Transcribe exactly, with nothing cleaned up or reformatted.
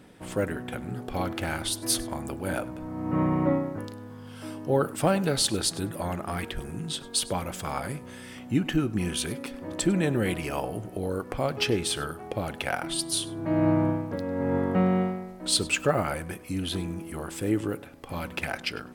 Fredericton Podcasts on the web. Or find us listed on iTunes, Spotify, YouTube Music, TuneIn Radio, or Podchaser Podcasts. Subscribe using your favorite podcatcher.